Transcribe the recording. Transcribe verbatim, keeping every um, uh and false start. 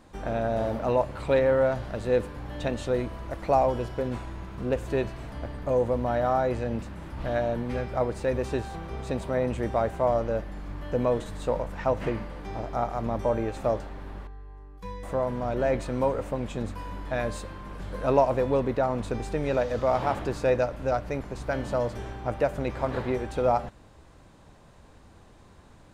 um, a lot clearer, as if potentially a cloud has been lifted over my eyes, and um, I would say this is, since my injury, by far the, the most sort of healthy uh, my body has felt. From my legs and motor functions, as a lot of it will be down to the stimulator, but I have to say that, that I think the stem cells have definitely contributed to that.